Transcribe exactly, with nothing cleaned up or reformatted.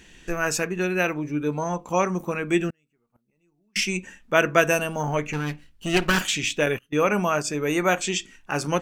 مذهبی داره در وجود ما کار میکنه بدون اینکه بخوام، یعنی هوشی بر بدن ما حاکمه که یه بخشش در اختیار ما هست و یه بخشش از ما